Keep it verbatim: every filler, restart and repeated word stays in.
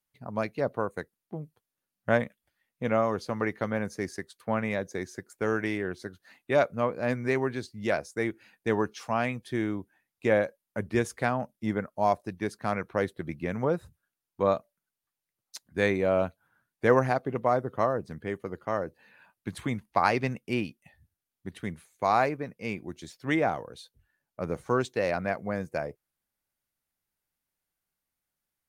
I'm like, yeah, perfect. Boom. Right. You know, or somebody come in and say six twenty, I'd say six thirty or six. Yeah, no. And they were just, yes, they, they were trying to get a discount even off the discounted price to begin with. But they, uh, they were happy to buy the cards and pay for the cards. Between five and eight, between five and eight, which is three hours of the first day on that Wednesday,